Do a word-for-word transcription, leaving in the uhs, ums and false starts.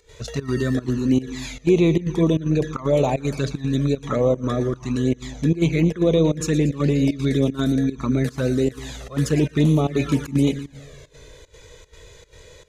ಅಷ್ಟೇ ವಿಡಿಯೋ ಮಾಡಿದ್ದೀನಿ. ಈ ರೇಟಿಂಗ್ ಕೋಡು ನಿಮಗೆ ಪ್ರೊವೈಡ್ ಆಗಿದ ತಕ್ಷಣ ನಿಮಗೆ ಪ್ರೊವೈಡ್ ಮಾಡ್ಬಿಡ್ತೀನಿ. ನಿಮಗೆ ಎಂಟೂವರೆ ಒಂದ್ಸಲಿ ನೋಡಿ ಈ ವಿಡಿಯೋನ ನಿಮಗೆ ಕಮೆಂಟ್ಸಲ್ಲಿ ಒಂದ್ಸಲಿ ಪಿನ್ ಮಾಡಿ ಇಕ್ಕಿದ್ದೀನಿ.